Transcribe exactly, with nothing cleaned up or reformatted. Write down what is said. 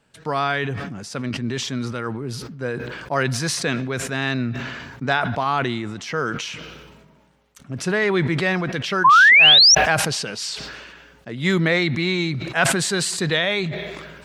bride, uh, seven conditions that are that are existent within that body, the church. And today we begin with the church at Ephesus. Uh, you may be Ephesus today.